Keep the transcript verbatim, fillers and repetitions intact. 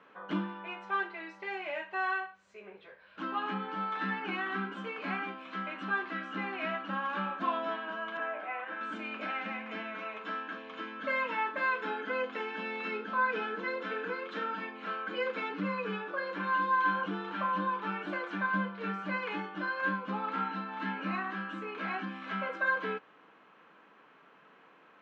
It's fun to stay at the C major Y M C A. It's fun to stay at the Y M C A. They have everything for young men to enjoy. You can hang out with all the boys. It's fun to stay at the Y M C A. It's fun to